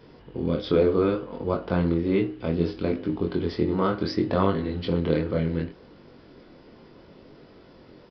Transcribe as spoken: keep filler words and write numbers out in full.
whatsoever, what time is it. I just like to go to the cinema to sit down and enjoy the environment.